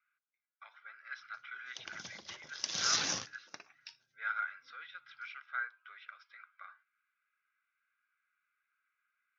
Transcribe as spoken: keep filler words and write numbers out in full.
Auch wenn es natürlich ein fiktives Szenario ist, wäre ein solcher Zwischenfall durchaus denkbar.